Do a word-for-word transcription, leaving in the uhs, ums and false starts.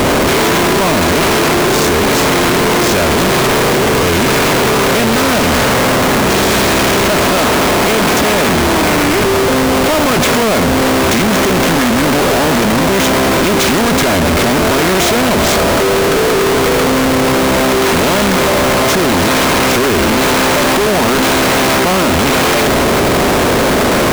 five, six, seven, eight, and nine. And ten. How much fun! Do you think you remember all the numbers? It's your time to count by yourselves. One, two, three, four, five.